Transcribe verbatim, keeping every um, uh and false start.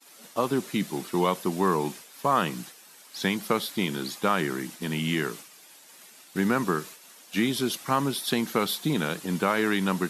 Other people throughout the world find Saint Faustina's diary in a year. Remember, Jesus promised Saint Faustina in diary number